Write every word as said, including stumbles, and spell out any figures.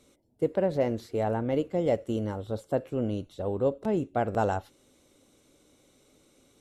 Té presència a l'Amèrica Llatina, als Estats Units, Europa i part de l'Àfrica.